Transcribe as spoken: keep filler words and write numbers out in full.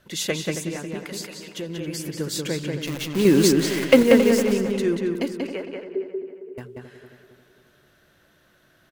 To Schenk is the biggest journalist of the Australian Jewish News, and you're listening to